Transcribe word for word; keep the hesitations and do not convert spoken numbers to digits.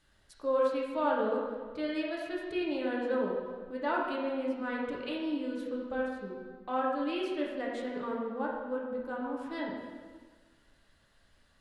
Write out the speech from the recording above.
Scores he followed till he was fifteen years old, without giving his mind to any useful pursuit, or the least reflection on what would become of him.